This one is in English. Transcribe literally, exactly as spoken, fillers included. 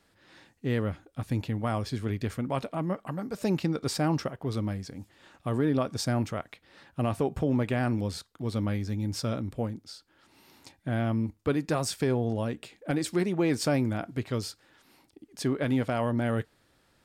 era are thinking, wow, this is really different. But I, I remember thinking that the soundtrack was amazing. I really liked the soundtrack, and I thought Paul McGann was was amazing in certain points. Um, but it does feel like, and it's really weird saying that, because to any of our American